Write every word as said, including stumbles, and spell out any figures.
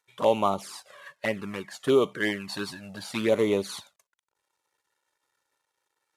Thomas and makes two appearances in the series.